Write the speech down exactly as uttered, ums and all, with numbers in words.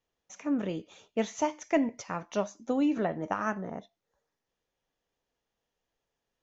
Cymru i'r set gyntaf dros ddwy flynedd a hanner.